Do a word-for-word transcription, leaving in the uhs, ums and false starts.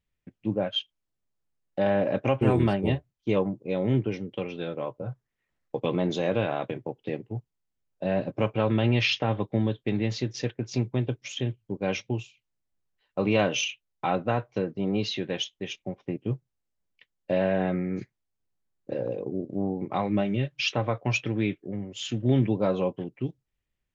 do gás. Ah, a própria É isso, Alemanha, boa. que é um, é um dos motores da Europa, ou pelo menos era há bem pouco tempo, ah, a própria Alemanha estava com uma dependência de cerca de cinquenta por cento do gás russo. Aliás, à data de início deste, deste conflito, ahm, ah, o- o- a Alemanha estava a construir um segundo gasoduto